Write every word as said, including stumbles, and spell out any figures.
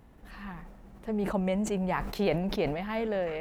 ค่ะถ้ามีคอมเมนต์จริงอยากเขียนเขียนไว้ให้เลย